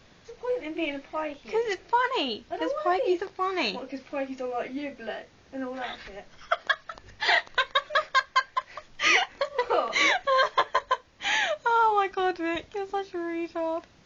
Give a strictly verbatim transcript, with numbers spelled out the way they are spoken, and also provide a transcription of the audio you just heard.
What's the point in being a pikey? Because it's funny. Because pikeys are funny. What, because pikeys don't like you, blood, and all that shit? What? Oh my god, Vic, you're such a retard.